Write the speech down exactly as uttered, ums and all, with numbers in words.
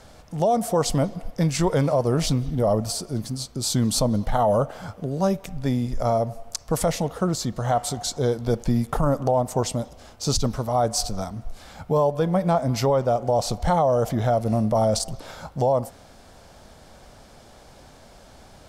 Law enforcement enjoy, and others, and you know, I would assume some in power, like the uh, professional courtesy perhaps uh, that the current law enforcement system provides to them. Well, they might not enjoy that loss of power if you have an unbiased law enforcement.